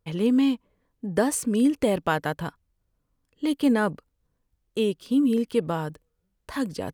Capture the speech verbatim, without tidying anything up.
پہلے میں دس میل تیر پاتا تھا لیکن اب ایک ہی میل کے بعد تھک جاتا ہوں۔